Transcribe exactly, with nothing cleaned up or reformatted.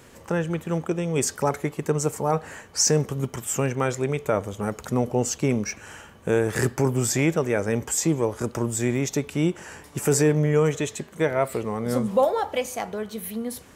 transmitir um bocadinho isso. Claro que aqui estamos a falar sempre de produções mais limitadas, não é? Porque não conseguimos uh, reproduzir, aliás, é impossível reproduzir isto aqui e fazer milhões deste tipo de garrafas, não é? Mas o bom apreciador de vinhos